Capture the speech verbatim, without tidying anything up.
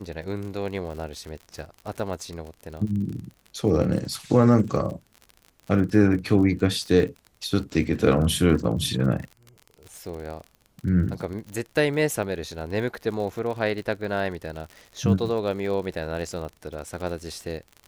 んじゃない？運動にもなるし、めっちゃ頭血登ってな。うん、そうだね。そこはなんか、ある程度競技化して競っていけたら面白いかもしれない。そうや。うん。なんか絶対目覚めるしな、眠くてもうお風呂入りたくないみたいな、ショートうん。動画見ようみたいななりそうになったら逆立ちして